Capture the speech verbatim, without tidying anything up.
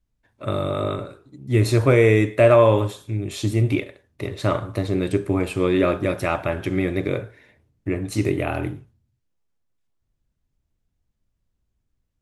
呃，也是会待到嗯时间点点上，但是呢就不会说要要加班，就没有那个人际的压力。